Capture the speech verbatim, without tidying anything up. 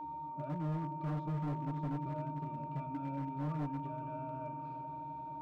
المتصف بصفات الكمال والجلال